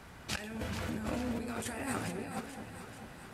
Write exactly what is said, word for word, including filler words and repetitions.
I don't know. We're gonna try it out. Here we go.